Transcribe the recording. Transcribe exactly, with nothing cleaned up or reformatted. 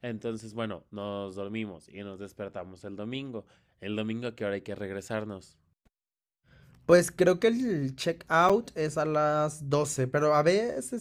Entonces, bueno, nos dormimos y nos despertamos el domingo. El domingo a qué hora hay que regresarnos. Pues creo que el check out es a las doce, pero a veces